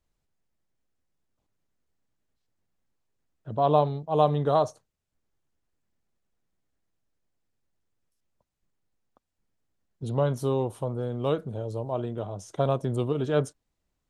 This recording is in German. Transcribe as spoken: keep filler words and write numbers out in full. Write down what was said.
Aber alle haben, alle haben ihn gehasst. Ich meine so von den Leuten her, so haben alle ihn gehasst. Keiner hat ihn so wirklich ernst.